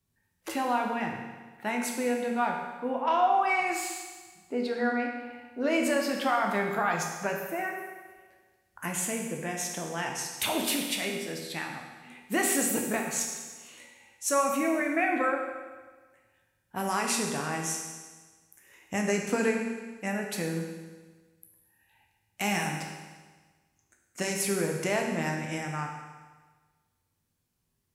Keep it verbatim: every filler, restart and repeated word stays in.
till I win. Thanks be unto God, who always, did you hear me, leads us to triumph in Christ. But then I saved the best till last. Don't you change this channel. This is the best. So if you remember, Elisha dies, and they put him in a tomb, and they threw a dead man in a